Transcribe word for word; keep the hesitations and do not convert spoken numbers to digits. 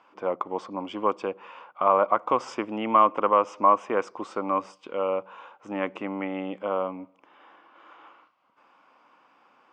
to je ako v osobnom živote, ale ako si vnímal, treba mal si aj skúsenosť uh, s nejakými um,